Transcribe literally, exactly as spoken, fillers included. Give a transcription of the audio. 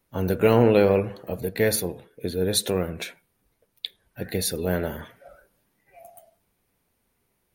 On the ground level of the castle is a restaurant, a castellana.